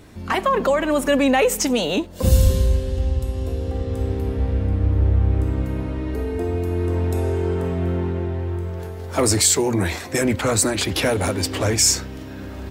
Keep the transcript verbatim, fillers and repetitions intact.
I thought Gordon was gonna be nice to me. That was extraordinary. The only person who actually cared about this place